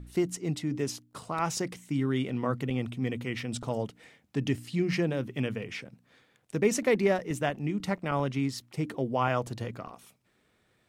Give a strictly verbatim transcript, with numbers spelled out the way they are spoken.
fits into this classic theory in marketing and communications called the diffusion of innovation. The basic idea is that new technologies take a while to take off.